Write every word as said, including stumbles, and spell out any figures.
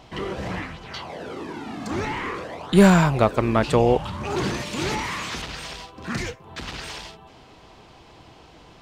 Ya, nggak kena, cowok.